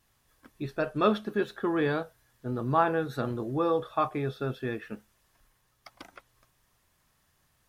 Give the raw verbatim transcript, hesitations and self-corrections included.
He spent most of his career in the minors and the World Hockey Association.